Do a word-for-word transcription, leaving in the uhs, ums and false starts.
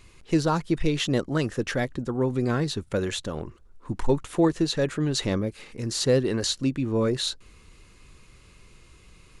His occupation at length attracted the roving eyes of Featherstone, who poked forth his head from his hammock and said in a sleepy voice,